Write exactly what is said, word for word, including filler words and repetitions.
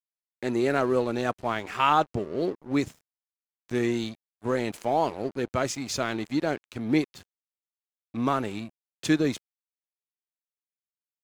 and the N R L are now playing hardball with the grand final. They're basically saying if you don't commit money to these